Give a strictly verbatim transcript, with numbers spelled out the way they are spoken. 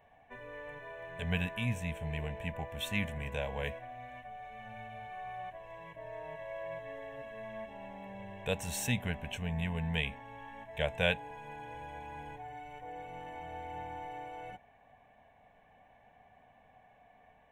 It made it easy for me when people perceived me that way. That's a secret between you and me. Got that?